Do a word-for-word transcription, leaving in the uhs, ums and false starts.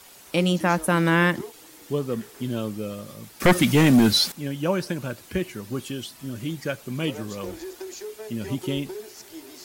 Any thoughts on that? Well, the you know the perfect game is you know you always think about the pitcher, which is you know he's got the major role. You know he can't